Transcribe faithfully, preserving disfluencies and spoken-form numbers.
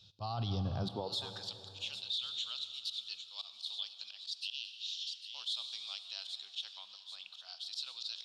body in it as well too, because I'm pretty sure the search rescue team didn't go out until like the next day or something like that to go check on the plane crash. They said it was